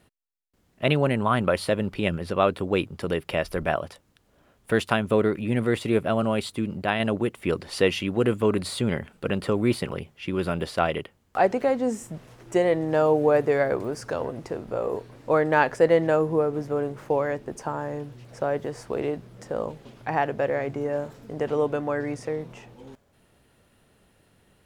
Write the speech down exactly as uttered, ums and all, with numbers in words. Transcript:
Anyone in line by seven p.m. is allowed to wait until they've cast their ballot. First-time voter, University of Illinois student Diana Whitfield says she would have voted sooner, but until recently, she was undecided. I think I just didn't know whether I was going to vote or not, because I didn't know who I was voting for at the time. So I just waited till I had a better idea and did a little bit more research.